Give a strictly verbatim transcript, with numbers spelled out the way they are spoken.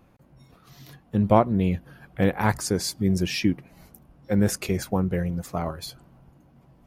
In botany, an axis means a shoot, in this case one bearing the flowers.